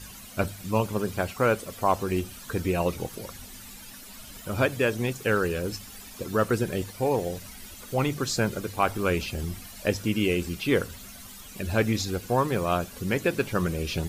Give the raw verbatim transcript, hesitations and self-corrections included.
of loan couples and cash credits a property could be eligible for. Now, H U D designates areas that represent a total twenty percent of the population as D D As each year, and H U D uses a formula to make that determination